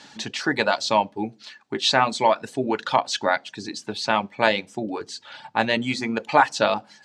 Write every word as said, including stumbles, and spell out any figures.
to trigger that sample, which sounds like the forward cut scratch because it's the sound playing forwards, and then using the platter